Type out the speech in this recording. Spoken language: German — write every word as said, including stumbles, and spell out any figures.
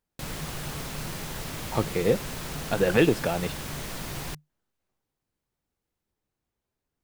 Okay. Also er will das gar nicht.